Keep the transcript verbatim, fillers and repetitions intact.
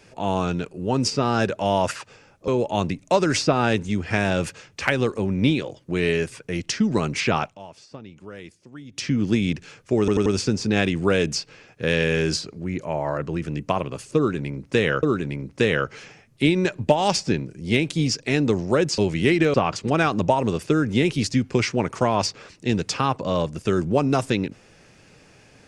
on one side off. Oh, on the other side, you have Tyler O'Neill with a two-run shot off Sonny Gray, three two lead for the, for the Cincinnati Reds as we are, I believe, in the bottom of the third inning there. Third inning there. In Boston, Yankees and the Red Oviedo Sox, one out in the bottom of the third. Yankees do push one across in the top of the third, one nothing.